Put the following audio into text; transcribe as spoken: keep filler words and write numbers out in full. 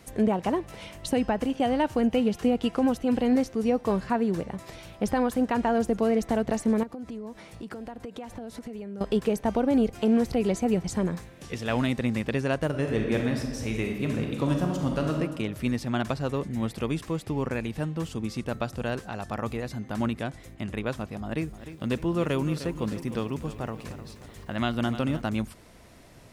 de Alcalá. Soy Patricia de la Fuente y estoy aquí como siempre en el estudio con Javi Úbeda. Estamos encantados de poder estar otra semana contigo y contarte qué ha estado sucediendo y qué está por venir en nuestra iglesia diocesana. Es la una y treinta y tres de la tarde del viernes seis de diciembre y comenzamos contándote que el fin de semana pasado nuestro obispo estuvo realizando su visita pastoral a la parroquia de Santa Mónica en Rivas Vacia, Madrid, donde pudo reunirse con distintos grupos parroquiales. Además, don Antonio también fue